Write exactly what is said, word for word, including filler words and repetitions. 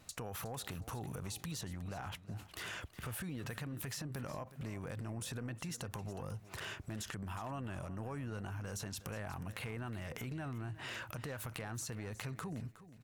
stor forskel på, hvad vi spiser juleaften. På Fyn, der kan man fx opleve, at nogen sætter medister på bordet, mens københavnerne og nordjyderne har ladet sig inspirere af amerikanerne og englænderne, og derfor gerne serverer kalkun.